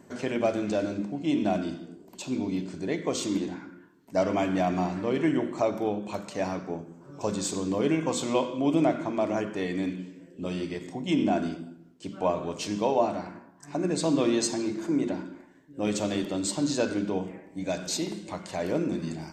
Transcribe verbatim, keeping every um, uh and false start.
박해를 받은 자는 복이 있나니 천국이 그들의 것임이라. 나로 말미암아 너희를 욕하고 박해하고 거짓으로 너희를 거슬러 모든 악한 말을 할 때에는 너희에게 복이 있나니 기뻐하고 즐거워하라. 하늘에서 너희의 상이 큼이라. 너희 전에 있던 선지자들도 이같이 박해하였느니라.